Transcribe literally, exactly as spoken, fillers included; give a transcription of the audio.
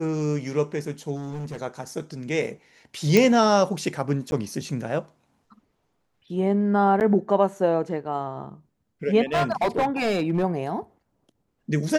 그 유럽에서 좋은 제가 갔었던 게 비엔나 혹시 가본 적 있으신가요? 비엔나를 못 가봤어요, 제가. 비엔나는 그러면은 어떤 게 유명해요? 근데 우선